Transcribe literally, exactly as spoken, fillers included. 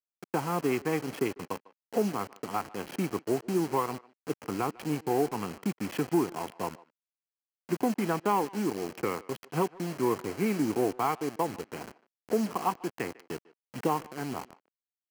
de H D vijfenzeventig. Ondanks de agressieve profielvorm het geluidsniveau van een typische voerafstand. De Continental Euroservice helpt u door geheel Europa bij bandbreedte, ongeacht de tijdstip, dag en nacht.